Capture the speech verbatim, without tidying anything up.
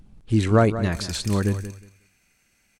He's right, Naxus snorted.